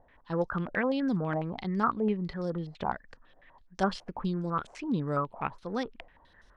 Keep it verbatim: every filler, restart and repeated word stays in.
I will come early in the morning and not leave until it is dark. Thus the queen will not see me row across the lake.